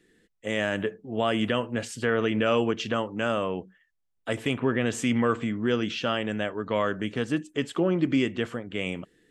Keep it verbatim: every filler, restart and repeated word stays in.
And while you don't necessarily know what you don't know, I think we're going to see Murphy really shine in that regard, because it's it's going to be a different game.